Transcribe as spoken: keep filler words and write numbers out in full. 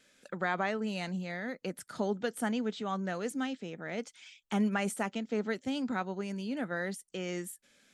Rabbi Leanne here. It's Cold But Sunny, which you all know is my favorite. And my second favorite thing probably in the universe is